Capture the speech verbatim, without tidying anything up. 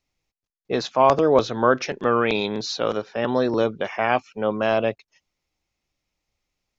His father was a merchant marine, so the family lived a half-nomadic